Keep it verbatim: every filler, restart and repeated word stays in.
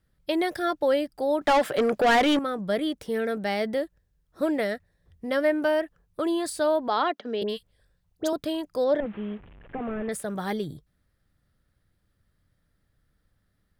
इन खां पोइ court of inquiry मां बरी थियण बैदि हुन नवंबर उणिवीह सौ ॿाहठि में चोथें कोर जी कमान संभाली।